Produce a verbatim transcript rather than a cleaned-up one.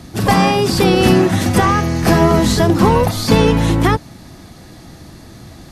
飞行，大口深呼吸。